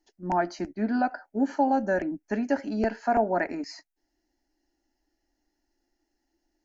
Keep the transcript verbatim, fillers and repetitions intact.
Meitsje dúdlik hoefolle der yn tritich jier feroare is.